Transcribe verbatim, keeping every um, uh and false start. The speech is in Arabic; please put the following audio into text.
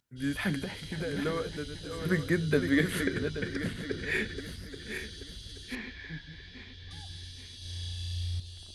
بيضحك ضحك كده اللي هو ده ده ساذج جدا بجد.